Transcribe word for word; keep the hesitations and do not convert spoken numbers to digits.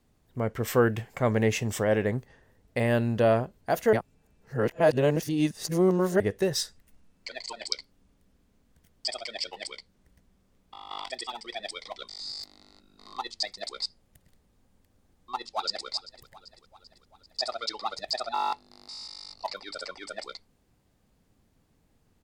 my preferred combination for editing. And uh, after her get this. Connect to network. Set up a connectable network. Uh, identify and prevent network problems. Manage taint networks. Manage wireless networks. Set up a virtual private net. Set up an uh, of computer to computer network.